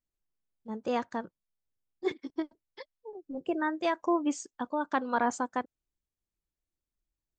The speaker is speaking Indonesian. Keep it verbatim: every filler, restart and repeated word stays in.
Nanti akan mungkin nanti aku bis aku akan merasakan